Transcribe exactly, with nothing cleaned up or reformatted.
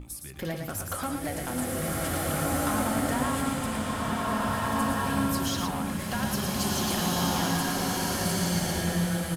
vielleicht was komplett anderes. Aber da hinzuschauen, da zu